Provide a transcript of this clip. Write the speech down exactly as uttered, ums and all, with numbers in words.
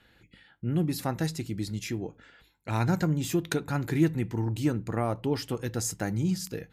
но без фантастики, без ничего. А она там несет конкретный прурген про то, что это сатанисты,